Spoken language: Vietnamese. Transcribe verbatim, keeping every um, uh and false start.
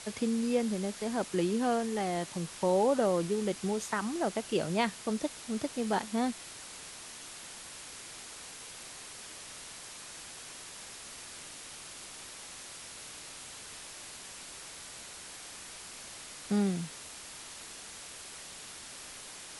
thiên nhiên thì nó sẽ hợp lý hơn là thành phố đồ du lịch mua sắm rồi các kiểu nha, không thích không thích như vậy ha. Ừ.